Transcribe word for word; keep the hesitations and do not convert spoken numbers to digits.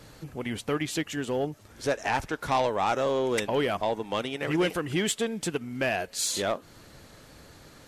when he was thirty-six years old. Is that after Colorado and oh, yeah. all the money and everything? He went from Houston to the Mets. Yep.